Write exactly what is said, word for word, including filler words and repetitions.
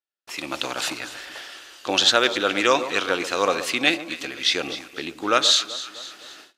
cinematografía. Como se sabe, Pilar Miró es realizadora de cine y televisión, películas